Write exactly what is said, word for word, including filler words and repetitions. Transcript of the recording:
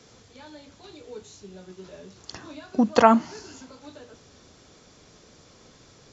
утро